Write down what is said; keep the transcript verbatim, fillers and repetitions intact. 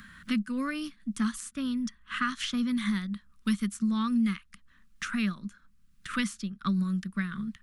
The gory, dust-stained, half-shaven head, with its long neck, trailed, twisting along the ground.